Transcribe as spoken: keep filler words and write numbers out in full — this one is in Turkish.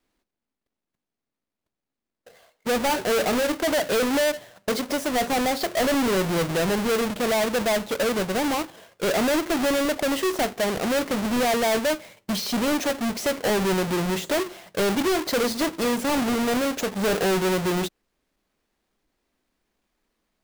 Ya ben e, Amerika'da elle açıkçası vatandaşlık alınmıyor diye biliyorum. Yani diğer ülkelerde belki öyledir ama e, Amerika genelinde konuşursak da yani Amerika gibi yerlerde işçiliğin çok yüksek olduğunu duymuştum. E, bir de çalışacak insan bulmanın çok zor olduğunu duymuştum.